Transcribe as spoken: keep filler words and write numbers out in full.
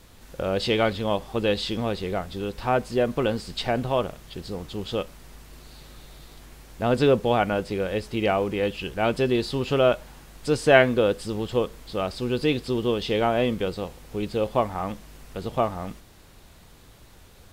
呃斜杠星号或者星号斜杠，就是它之间不能是嵌套的，就这种注射。然后这个包含了这个 S T D R O D H， 然后这里输出了这三个字符串，是吧？输出这个字符串斜杠 n 表示回车换行，表示换行。